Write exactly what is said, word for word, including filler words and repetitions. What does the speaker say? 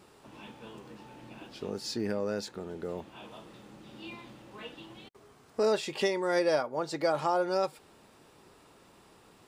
So let's see how that's going to go. Well, she came right out. Once it got hot enough,